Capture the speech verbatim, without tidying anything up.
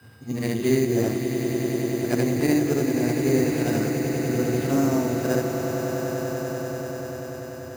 Nigeria, Cabinet